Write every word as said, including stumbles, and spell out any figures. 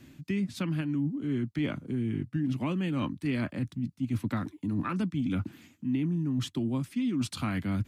Det, som han nu øh, beder øh, byens rådmænd om, det er, at de kan få gang i nogle andre biler, nemlig nogle store firehjulstrækkere,